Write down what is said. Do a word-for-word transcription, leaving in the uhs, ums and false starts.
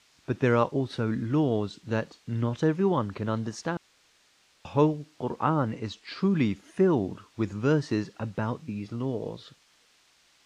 But there are also laws that not everyone can understand. The whole Quran is truly filled with verses about these laws.